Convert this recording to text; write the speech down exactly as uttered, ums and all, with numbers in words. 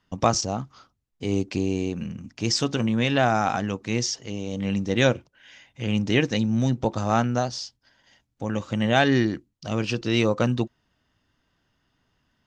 no pasa, eh, que, mm, que es otro nivel a, a lo que es eh, en el interior. En el interior hay muy pocas bandas. Por lo general, a ver, yo te digo, acá en tu